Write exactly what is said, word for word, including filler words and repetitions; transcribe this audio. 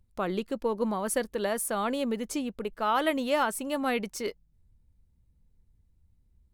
பள்ளிக்கு போகும் அவசரத்துல சாணிய மிதிச்சு இப்படி காலணியே அசிங்கமாயிடுச்சு.